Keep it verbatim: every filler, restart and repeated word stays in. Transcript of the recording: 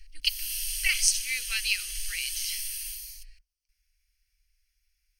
You get the best view by the old bridge.